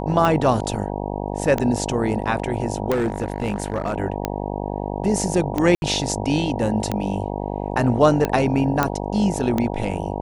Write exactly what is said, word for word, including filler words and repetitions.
"My daughter," said the Nestorian after his words of thanks were uttered, "this is a gracious deed unto me, and one that I may not easily repay.